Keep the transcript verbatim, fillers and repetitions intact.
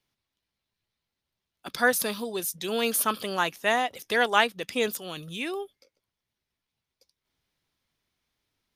A person who is doing something like that, if their life depends on you